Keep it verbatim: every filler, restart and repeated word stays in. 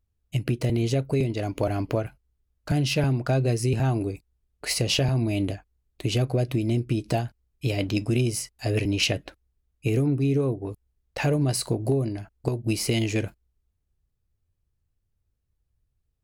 Empeta neija kweyongyera mpora mpora kandi shaaha mukaaga z'eihangwe kuhisa shaaha mwenda twija kuba twine empeta eya degrees abiri n'ishatu. Era omu bwire obwo tihariho masiko goona g'okugwisa enjura.